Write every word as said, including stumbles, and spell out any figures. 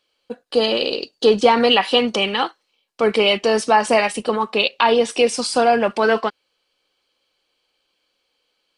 que, que llame la gente, ¿no? Porque entonces va a ser así como que, ay, es que eso solo lo puedo